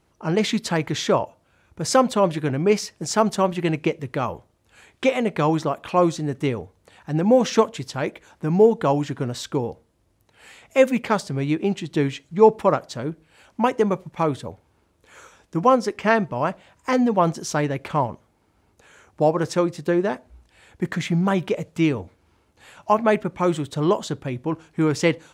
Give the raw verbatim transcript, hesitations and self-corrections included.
unless you take a shot. But sometimes you're going to miss and sometimes you're going to get the goal. Getting a goal is like closing the deal. And the more shots you take, the more goals you're going to score. Every customer you introduce your product to, make them a proposal. The ones that can buy and the ones that say they can't. Why would I tell you to do that? Because you may get a deal. I've made proposals to lots of people who have said,